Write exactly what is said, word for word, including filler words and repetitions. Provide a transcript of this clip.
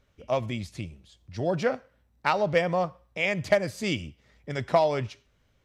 of these teams, Georgia, Alabama, and Tennessee, in the college